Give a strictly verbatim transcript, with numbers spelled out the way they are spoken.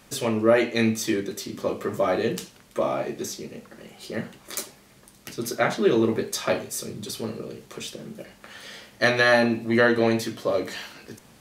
this one right into the T-plug provided by this unit right here. So it's actually a little bit tight, so you just want to really push that in there. And then we are going to plug